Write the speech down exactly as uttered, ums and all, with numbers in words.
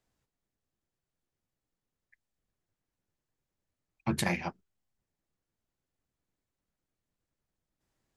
เข้าใจครับ